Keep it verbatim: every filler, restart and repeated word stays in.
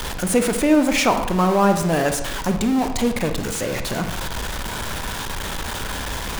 and so for fear of a shock to my wife's nerves, I do not take her to the theatre.